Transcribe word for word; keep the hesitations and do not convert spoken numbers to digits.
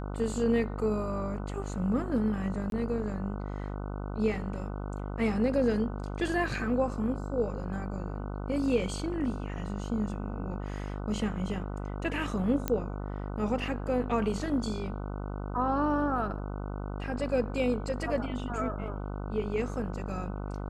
就是那个叫什么人来着？那个人演的，哎呀，那个人就是在韩国很火的那个人，也也姓李还是姓什么？我我想一下，就他很火，然后他跟哦李胜基，啊，他这个电这这个电视剧也也也很这个